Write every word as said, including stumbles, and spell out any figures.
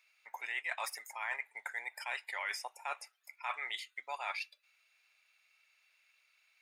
ein Kollege aus dem Vereinigten Königreich geäußert hat, haben mich überrascht.